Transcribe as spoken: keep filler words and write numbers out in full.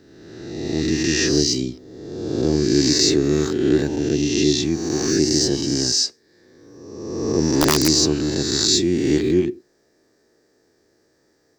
On eût choisi dans le dictionnaire de la Compagnie de Jésus pour fêter Saint Ignace. Comme vous l'avez sans doute aperçu et lu,